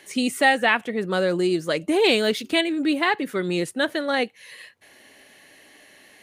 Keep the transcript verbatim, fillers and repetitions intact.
He says after his mother leaves, like, dang, like she can't even be happy for me. It's nothing like